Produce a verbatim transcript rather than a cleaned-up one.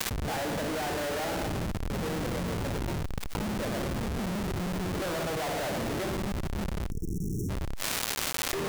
dial तभी आ जाएगा